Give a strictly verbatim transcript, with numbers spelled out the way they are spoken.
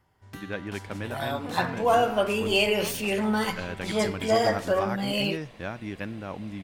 die da ihre Kamelle ein. Attualva che ieri firma. Äh, da gibt es immer die sogenannten Wagenengel, ja, die rennen da um die